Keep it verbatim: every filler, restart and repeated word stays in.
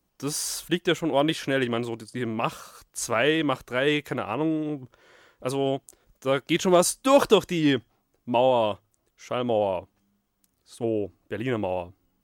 das fliegt ja schon ordentlich schnell. Ich meine, so die Mach zwei, Mach drei, keine Ahnung. Also, da geht schon was durch durch die Mauer, Schallmauer. So, Berliner Mauer.